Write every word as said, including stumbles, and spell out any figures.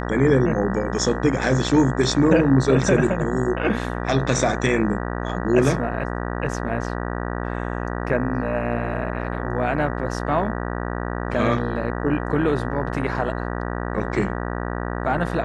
شدني للموضوع ده صدق، عايز اشوف ده شنو المسلسل اللي هو حلقة ساعتين ده، معقولة؟ اسمع اسمع اسمع كان آه، وانا بسمعه كان اه ال... كل كل اسبوع بتيجي حلقة. اوكي. فانا في